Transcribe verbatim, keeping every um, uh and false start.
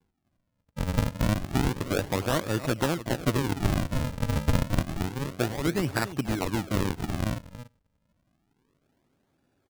I don't everything has to be